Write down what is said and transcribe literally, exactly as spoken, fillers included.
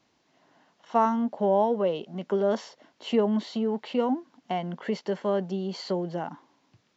Fang Kuo Wei Nicholas Cheong Siew Keong and Christopher De Souza